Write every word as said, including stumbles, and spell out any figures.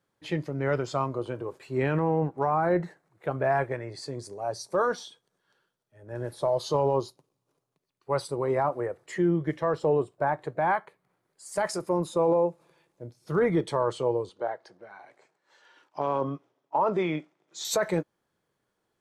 From there, the song goes into a piano ride. We come back and he sings the last verse, and then it's all solos. The rest of the way out, we have two guitar solos back to back, saxophone solo, and three guitar solos back to back. Um, on the second